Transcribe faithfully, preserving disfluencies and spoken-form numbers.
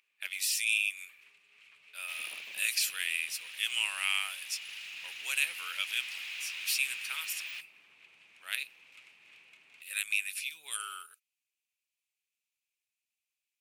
Have you seen uh, X-rays or M R Is or whatever of implants? You've seen them constantly, right? And I mean, if you were